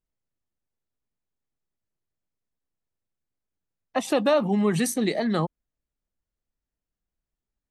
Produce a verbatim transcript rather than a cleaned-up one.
الشباب هم الجسم لأنهم